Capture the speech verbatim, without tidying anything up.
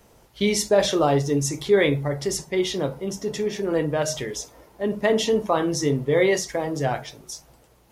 He specialized in securing participation of institutional investors and pension funds in various transactions.